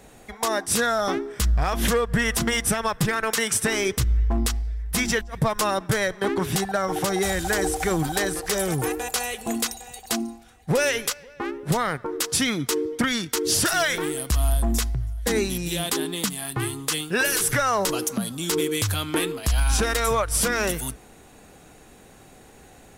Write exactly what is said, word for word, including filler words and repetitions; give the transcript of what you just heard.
Afrobeat meets on my piano mixtape. D J jump on my bed, make me feel love for you. Let's go, let's go. Wait, one, two, three, say. Hey, let's go. But my new baby come in my eyes. Say that what say.